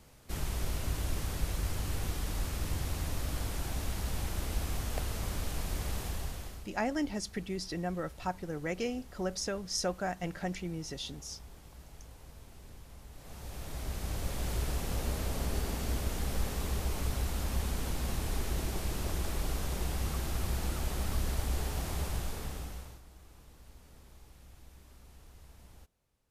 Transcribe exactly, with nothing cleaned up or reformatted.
The island has produced a number of popular reggae, calypso, soca, and country musicians.